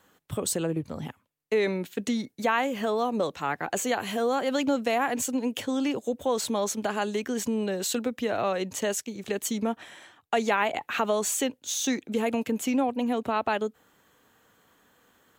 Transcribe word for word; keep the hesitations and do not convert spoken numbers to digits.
Prøv selv at lytte med her. Øhm, fordi jeg hader madpakker. Altså, jeg hader, jeg ved ikke noget værre end sådan en kedelig rugbrødsmad, som der har ligget i sådan øh, sølvpapir og en taske i flere timer. Og jeg har været sindssygt. Vi har ikke nogen kantineordning herude på arbejdet.